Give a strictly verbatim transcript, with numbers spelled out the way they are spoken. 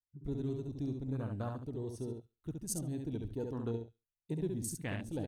പ്രതിരോധ കുത്തിവയ്പ്പിന്റെ രണ്ടാമത്തെ ഡോസ് കൃത്യസമയത്ത് ലഭിക്കാത്തോണ്ട് എന്റെ വിസ ക്യാൻസലായി.